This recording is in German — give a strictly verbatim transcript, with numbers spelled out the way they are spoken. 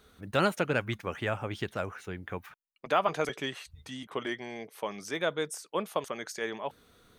Donnerstag oder Mittwoch, ja, habe ich jetzt auch so im Kopf. Und da waren tatsächlich die Kollegen von Segabits und vom Sonic Stadium auch